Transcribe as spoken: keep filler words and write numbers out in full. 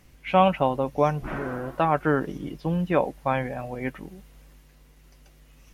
商朝的官职大致以宗教官员为主。